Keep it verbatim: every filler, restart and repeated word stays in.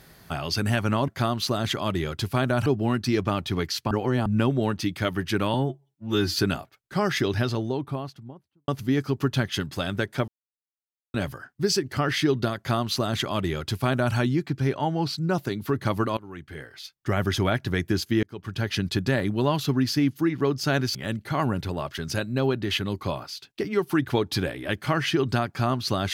and have an auto.com slash audio to find out a warranty about to expire or no warranty coverage at all. Listen up. CarShield has a low-cost month-to-month vehicle protection plan that covers never. Visit carshield.com slash audio to find out how you could pay almost nothing for covered auto repairs. Drivers who activate this vehicle protection today will also receive free roadside assistance and car rental options at no additional cost. Get your free quote today at carshield.com slash